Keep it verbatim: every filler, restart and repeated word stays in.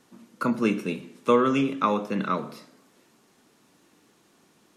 Completely, thoroughly, out and out.